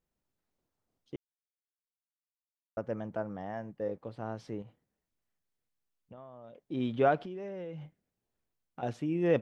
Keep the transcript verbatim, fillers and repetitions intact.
Trate mentalmente, cosas así. No, y yo aquí de, así de